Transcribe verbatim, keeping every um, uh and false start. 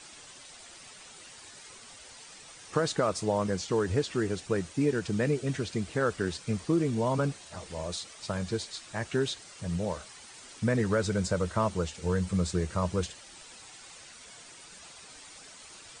Prescott's long and storied history has played theater to many interesting characters, including lawmen, outlaws, scientists, actors, and more. Many residents have accomplished or infamously accomplished